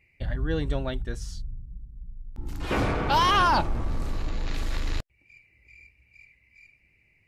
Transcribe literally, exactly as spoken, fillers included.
Yeah, I really don't like this. Ah!